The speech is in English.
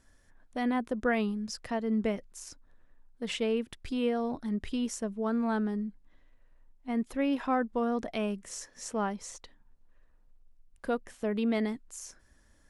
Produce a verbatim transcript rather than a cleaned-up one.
then at the brains cut in bits, the shaved peel and piece of one lemon, and three hard-boiled eggs sliced. Cook thirty minutes.